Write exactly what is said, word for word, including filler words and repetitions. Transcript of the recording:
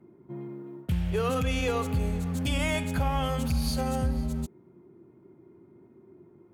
You'll be okay. Here comes the sun.